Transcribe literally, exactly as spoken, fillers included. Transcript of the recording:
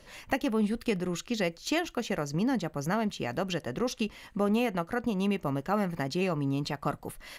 Takie wąziutkie dróżki, że ciężko się rozminąć, a poznałem ci ja dobrze te dróżki, bo niejednokrotnie nimi pomykałem w nadziei ominięcia korków.